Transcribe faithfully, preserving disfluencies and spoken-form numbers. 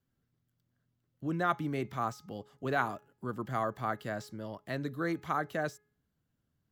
would not be made possible without River Power Podcast Mill and the great podcast